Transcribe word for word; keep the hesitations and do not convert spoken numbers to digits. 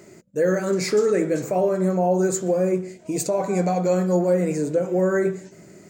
They're unsure. They've been following him all this way. He's talking about going away, and he says, don't worry.